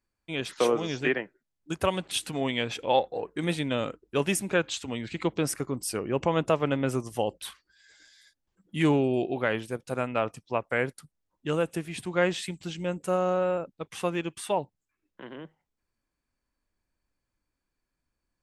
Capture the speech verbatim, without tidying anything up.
Testemunhas, Pessoas a testemunhas, li- decidirem. literalmente testemunhas. Oh, oh, imagina, ele disse-me que era testemunhas. O que é que eu penso que aconteceu? Ele provavelmente estava na mesa de voto e o, o gajo deve estar a andar tipo lá perto e ele deve ter visto o gajo simplesmente a, a persuadir o pessoal. Uhum.